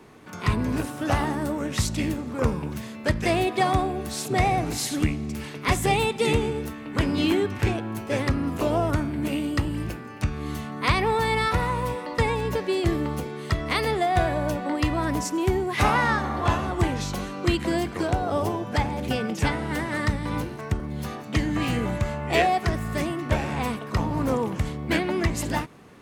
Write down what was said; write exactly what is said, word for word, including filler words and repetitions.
And the flowers still grow, but they don't smell sweet as they did when you picked them for me. And when I think of you and the love we once knew, how I wish we could go back in time. Do you ever think back on old memories like